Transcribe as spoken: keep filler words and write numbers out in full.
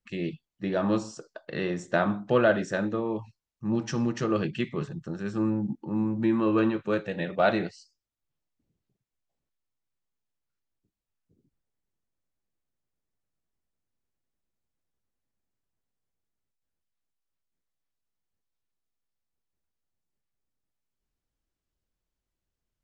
que, digamos, eh, están polarizando mucho, mucho los equipos. Entonces, un, un mismo dueño puede tener varios.